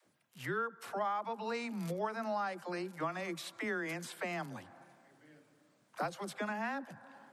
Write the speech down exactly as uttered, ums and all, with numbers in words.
you're probably more than likely going to experience family. That's what's going to happen.